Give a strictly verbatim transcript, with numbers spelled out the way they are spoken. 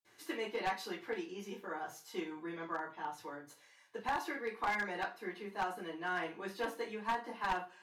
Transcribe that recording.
To make it actually pretty easy for us to remember our passwords. The password requirement up through two thousand nine was just that you had to have